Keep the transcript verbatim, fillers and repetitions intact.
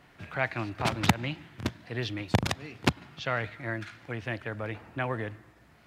Cracking and popping. Is that me? It is me. It's not me. Sorry, Aaron. What do you think there, buddy? No, we're good.